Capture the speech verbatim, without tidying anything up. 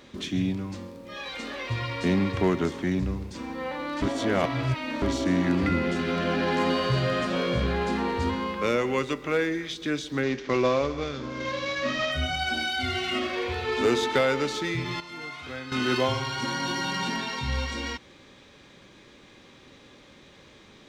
Chino, in Portofino, what's up to see you? There was a place just made for lovers, the sky, the sea, a friendly bond.